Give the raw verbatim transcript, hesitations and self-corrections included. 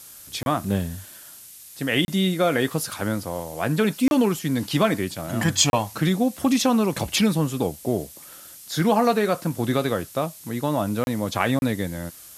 그렇지만 네. 지금 에이디가 레이커스 가면서 완전히 뛰어놀 수 있는 기반이 돼 있잖아요. 그렇죠. 그리고 포지션으로 겹치는 선수도 없고 드루 할러데이 같은 보디가드가 있다. 뭐 이건 완전히 뭐 자이언에게는